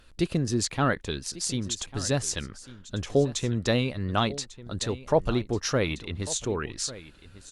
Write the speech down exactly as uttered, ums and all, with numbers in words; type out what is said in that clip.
Dickens's characters seemed to possess him and haunt him day and night until properly portrayed in his stories.